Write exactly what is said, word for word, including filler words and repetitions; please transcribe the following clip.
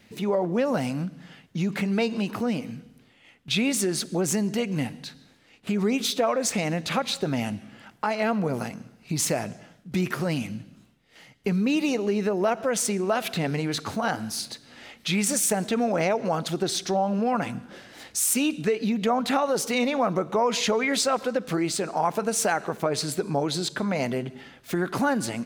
If you are willing, you can make me clean. Jesus was indignant. He reached out his hand and touched the man. I am willing, he said, be clean. Immediately the leprosy left him and he was cleansed. Jesus sent him away at once with a strong warning. See that you don't tell this to anyone, but go show yourself to the priest and offer the sacrifices that Moses commanded for your cleansing,